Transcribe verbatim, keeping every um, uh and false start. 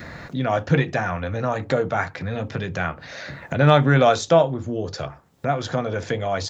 you know, I put it down and then I go back and then I put it down. And then I realized start with water. That was kind of the thing I